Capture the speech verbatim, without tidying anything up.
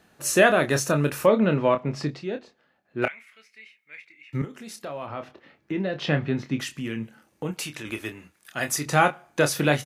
Cerda gestern mit folgenden Worten zitiert: Langfristig möchte ich möglichst dauerhaft in der Champions League spielen und Titel gewinnen. Ein Zitat, das vielleicht